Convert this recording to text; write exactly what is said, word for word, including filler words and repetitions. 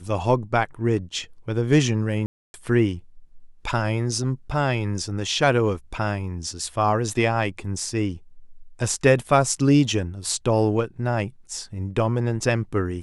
the hogback ridge where the vision ranged free, pines and pines and the shadow of pines as far as the eye can see, a steadfast legion of stalwart knights in dominant empery,